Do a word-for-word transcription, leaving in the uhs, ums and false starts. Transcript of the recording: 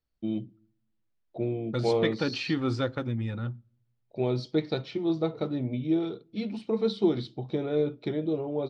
com, As com as, expectativas da academia, né? com as expectativas da academia e dos professores, porque, né, querendo ou não,